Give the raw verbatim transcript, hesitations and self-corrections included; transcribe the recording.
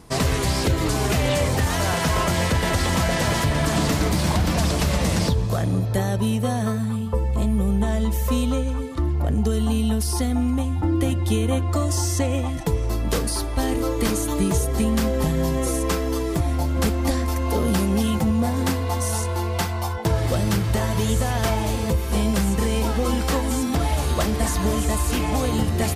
Cuánta vida hay en un alfiler, cuando el hilo se mete y quiere coser dos partes distintas de tacto y enigmas. Cuánta vida hay en un revolcón, cuántas vueltas y vueltas